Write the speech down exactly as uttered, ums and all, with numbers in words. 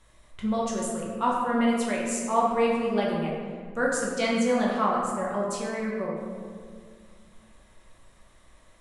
Tumultuously, off for a minute's race, all bravely legging it, Burkes of Denzil and Hollis their ulterior goal.